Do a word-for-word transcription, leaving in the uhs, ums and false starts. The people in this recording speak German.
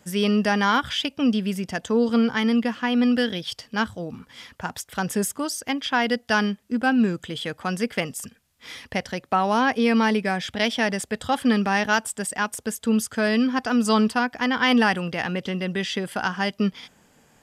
Sehen danach schicken die Visitatoren einen geheimen Bericht nach Rom. Papst Franziskus entscheidet dann über mögliche Konsequenzen. Patrick Bauer, ehemaliger Sprecher des Betroffenenbeirats des Erzbistums Köln, hat am Sonntag eine Einladung der ermittelnden Bischöfe erhalten.